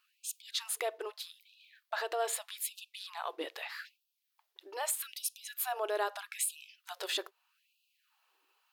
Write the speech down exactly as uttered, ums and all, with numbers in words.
Společenské pnutí. Pachatelé se víc vybíjí na obětech. Dnes jsem tu z pozice moderátorky, za to však